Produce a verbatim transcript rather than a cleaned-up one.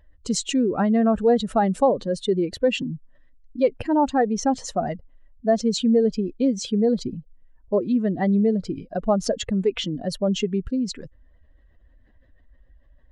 'Tis true, I know not where to find fault as to the expression. Yet cannot I be satisfied that his humility is humility, or even an humility upon such conviction as one should be pleased with?